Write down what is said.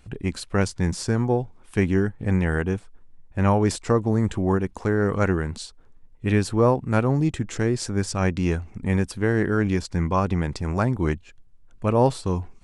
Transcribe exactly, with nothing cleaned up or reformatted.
expressed in symbol, figure, and narrative, and always struggling toward a clearer utterance. It is well not only to trace this idea in its very earliest embodiment in language, but also